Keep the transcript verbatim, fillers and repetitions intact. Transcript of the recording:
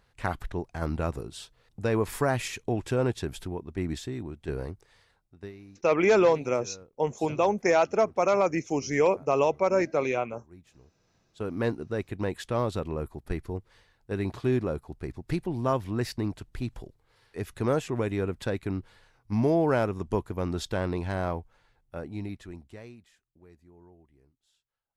Capital and others. They were fresh alternatives to what the B B C was doing. Establir a Londres, on fundar un teatre per a la difusió de l'òpera italiana. So it meant that they could make stars out of local people, that include local people. People love listening to people. If commercial radio had have taken more out of the book of understanding how uh, you need to engage with your audience,